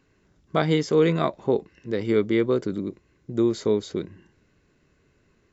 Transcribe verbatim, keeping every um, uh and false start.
but he is holding out hope that he will be able to do do so soon